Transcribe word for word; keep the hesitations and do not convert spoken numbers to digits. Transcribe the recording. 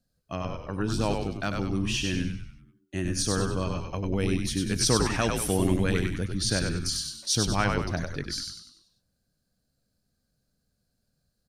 uh, a result of evolution, and it's sort of a, a way to, it's sort of helpful in a way, like you said, it's survival tactics.